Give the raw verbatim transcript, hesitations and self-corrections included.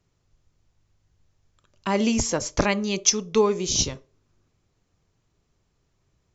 алиса стране чудовище